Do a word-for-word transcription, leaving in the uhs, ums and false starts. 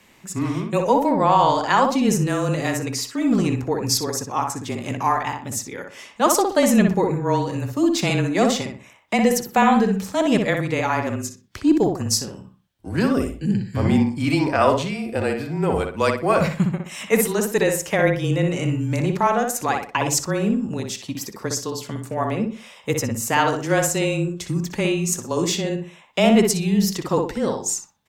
Mm-hmm. Now, overall, algae is known as an extremely important source of oxygen in our atmosphere. It also plays an important role in the food chain of the ocean, and is found in plenty of everyday items people consume. Really? Mm-hmm. I mean, eating algae, and I didn't know it. Like what? It's listed as carrageenan in many products, like ice cream, which keeps the crystals from forming. It's in salad dressing, toothpaste, lotion, and it's used to coat pills.